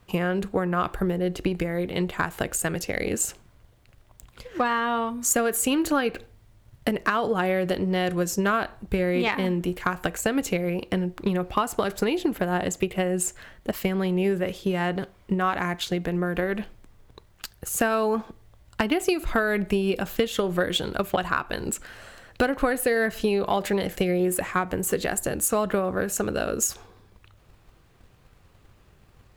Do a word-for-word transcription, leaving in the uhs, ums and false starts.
and were not permitted to be buried in Catholic cemeteries. Wow. So it seemed like an outlier that Ned was not buried yeah. in the Catholic cemetery. And, you know, possible explanation for that is because the family knew that he had not actually been murdered. So I guess you've heard the official version of what happened. But of course, there are a few alternate theories that have been suggested. So I'll go over some of those.